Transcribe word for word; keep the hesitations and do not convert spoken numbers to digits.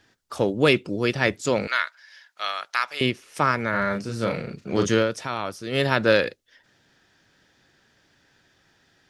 口味不会太重，那呃搭配饭啊这种，我觉得超好吃，因为它的